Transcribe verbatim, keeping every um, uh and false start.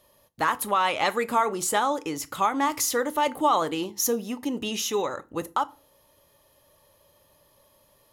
That's why every car we sell is CarMax certified quality, so you can be sure with up